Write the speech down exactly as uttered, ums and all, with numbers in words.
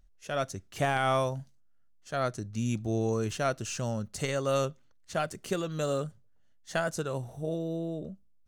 Shout out to Cal. Shout out to D-Boy. Shout out to Sean Taylor. Shout out to Killer Miller. Shout out to the whole